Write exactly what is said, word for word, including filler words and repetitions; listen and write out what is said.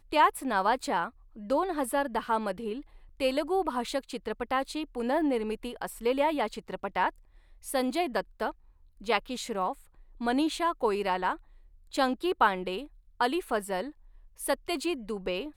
त्याच नावाच्या दोन हजार दहा मधील तेलगू भाषक चित्रपटाची पुनर्निर्मिती असलेल्या या चित्रपटात संजय दत्त, जॅकी श्रॉफ, मनीषा कोईराला, चंकी पांडे, अली फजल, सत्यजीत दुबे